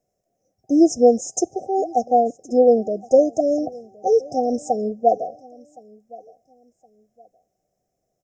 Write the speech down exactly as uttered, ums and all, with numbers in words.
These winds typically occur during the daytime in calm sunny weather.